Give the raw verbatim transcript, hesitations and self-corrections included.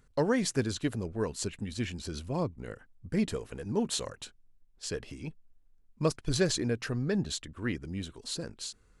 "A race that has given the world such musicians as Wagner, Beethoven and Mozart," said he, "must possess in a tremendous degree the musical sense.